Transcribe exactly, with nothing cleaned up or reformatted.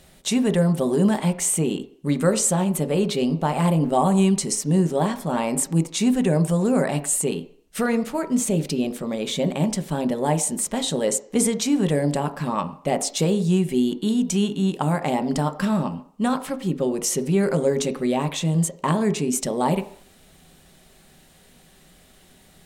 Juvederm Voluma X C. Reverse signs of aging by adding volume to smooth laugh lines with Juvederm Volure X C. For important safety information and to find a licensed specialist, visit Juvederm dot com. That's J U V E D E R M dot com. Not for people with severe allergic reactions, allergies to light...